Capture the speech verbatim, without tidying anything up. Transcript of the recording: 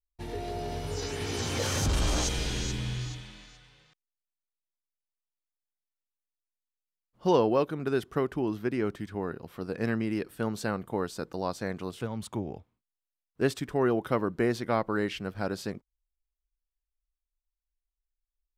Hello, welcome to this Pro Tools video tutorial for the Intermediate Film Sound course at the Los Angeles Film School. This tutorial will cover basic operation of how to sync